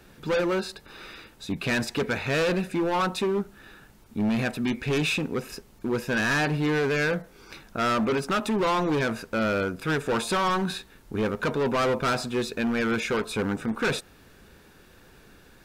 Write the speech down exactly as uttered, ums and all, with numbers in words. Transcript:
playlist, so you can skip ahead if you want to. You may have to be patient with with an ad here or there, uh, but it's not too long. We have uh, three or four songs, we have a couple of Bible passages, and we have a short sermon from Chris.